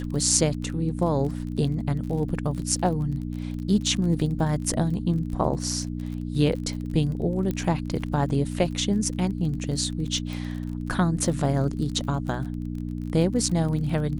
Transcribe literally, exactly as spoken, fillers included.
was set to revolve in an orbit of its own, each moving by its own impulse, yet being all attracted by the affections and interests which countervailed each other. There was no inherent